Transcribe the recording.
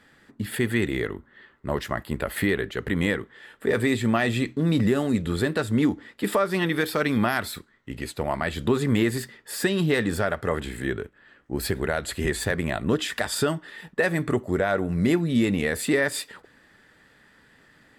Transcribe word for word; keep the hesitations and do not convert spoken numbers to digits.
e fevereiro. Na última quinta-feira, dia primeiro, foi a vez de mais de um milhão e duzentos mil que fazem aniversário em março e que estão há mais de doze meses sem realizar a prova de vida. Os segurados que recebem a notificação devem procurar o Meu I N S S